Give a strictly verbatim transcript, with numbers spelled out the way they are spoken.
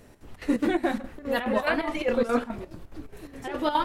Era buona. Era buona.